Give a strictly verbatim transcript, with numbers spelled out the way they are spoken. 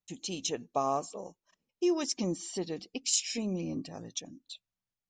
to teach at Basel, he was considered extremely intelligent.